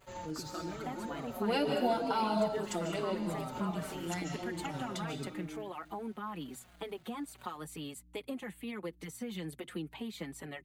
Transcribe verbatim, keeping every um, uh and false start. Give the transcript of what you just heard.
kuwekwa au kutolewa kwenye kundi fulani to protect our right to control our own bodies and against policies that interfere with decisions between patients and their